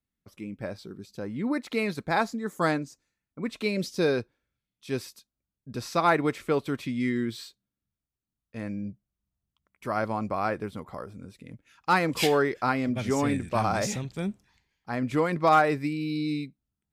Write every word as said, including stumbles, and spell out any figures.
Game Pass service tell you which games to pass on to your friends and which games to just decide which filter to use and drive on by. There's no cars in this game. I am Corey. I am joined by something. I am joined by the